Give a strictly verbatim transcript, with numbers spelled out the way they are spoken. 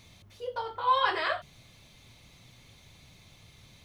พี่โตโต้นะ